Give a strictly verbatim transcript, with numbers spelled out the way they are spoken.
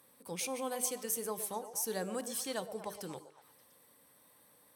qu'en changeant l'assiette de ses enfants, cela modifiait leur comportement.